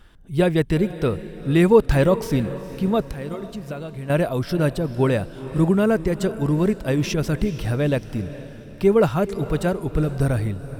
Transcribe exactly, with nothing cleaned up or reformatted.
याव्यतिरिक्त, लेव्होथायरॉक्सिन किंवा थायरॉईडची जागा घेणाऱ्या औषधाच्या गोळ्या रुग्णाला त्याच्या उर्वरित आयुष्यासाठी घ्याव्या लागतील, केवळ हाच उपचार उपलब्ध राहील.